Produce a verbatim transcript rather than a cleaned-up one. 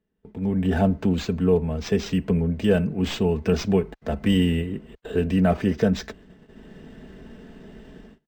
pengundi hantu sebelum sesi pengundian usul tersebut, tapi dinafikan